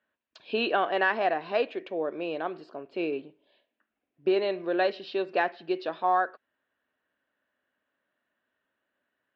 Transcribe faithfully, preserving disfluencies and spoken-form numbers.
He uh, and I had a hatred toward men. I'm just gonna tell you. Being in relationships got you get your heart